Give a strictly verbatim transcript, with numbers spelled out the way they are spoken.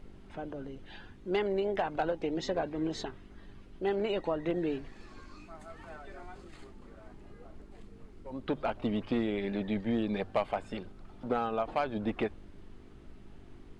Fadoli. Même Ninga Balote, Monsieur Gadoumoussa. Même ni école de Mbé. Comme toute activité, le début n'est pas facile. Dans la phase de déquête,